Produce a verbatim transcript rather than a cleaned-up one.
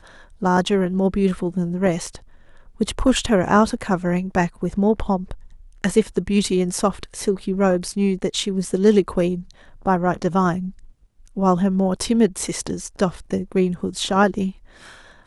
larger and more beautiful than the rest, which pushed her outer covering back with more pomp, as if the beauty in soft silky robes knew that she was the Lily Queen by right divine, while her more timid sisters doffed their green hoods shyly.